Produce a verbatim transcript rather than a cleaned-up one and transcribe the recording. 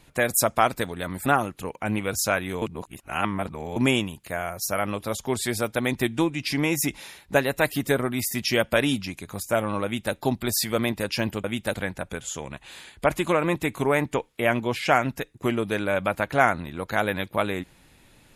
Terza parte, vogliamo un altro anniversario domenica. Saranno trascorsi esattamente dodici mesi dagli attacchi terroristici a Parigi che costarono la vita complessivamente a centotrenta persone. Particolarmente cruento e angosciante quello del Bataclan, il locale nel quale